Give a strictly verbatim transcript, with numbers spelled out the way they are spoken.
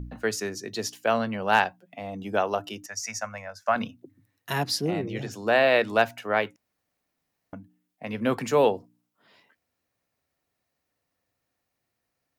versus it just fell in your lap and you got lucky to see something that was funny. Absolutely. And you're yeah. just led left to right and you have no control.